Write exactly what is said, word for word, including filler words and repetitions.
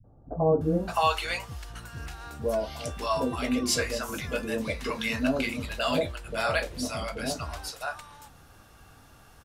Arguing. Arguing. Well, well, I could say somebody, but then we'd probably end up getting in an argument about it, so I best not answer that.